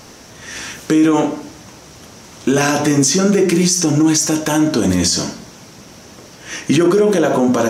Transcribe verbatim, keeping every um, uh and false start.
Pero la atención de Cristo no está tanto en eso. Y yo creo que la comparación